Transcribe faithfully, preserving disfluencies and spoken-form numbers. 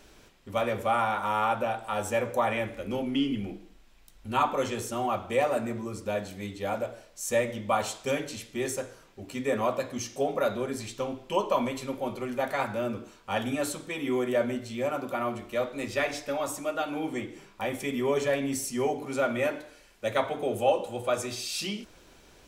vai levar a ADA a zero vírgula quarenta, no mínimo. Na projeção, a bela nebulosidade esverdeada segue bastante espessa, o que denota que os compradores estão totalmente no controle da Cardano. A linha superior e a mediana do canal de Keltner já estão acima da nuvem. A inferior já iniciou o cruzamento. Daqui a pouco eu volto, vou fazer X